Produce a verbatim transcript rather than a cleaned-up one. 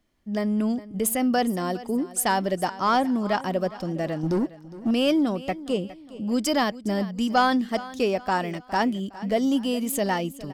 ನನ್ನು ಡಿಸೆಂಬರ್ ನಾಲ್ಕು, ಸಾವಿರದ ಆರುನೂರ ಅರವತ್ತೊಂದರಂದು ಮೇಲ್ನೋಟಕ್ಕೆ ಗುಜರಾತ್‌ನ ದಿವಾನ್ ಹತ್ಯೆಯ ಕಾರಣಕ್ಕಾಗಿ ಗಲ್ಲಿಗೇರಿಸಲಾಯಿತು.